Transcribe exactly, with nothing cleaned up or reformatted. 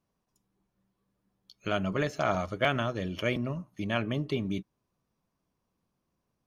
La nobleza afgana del reino finalmente invitó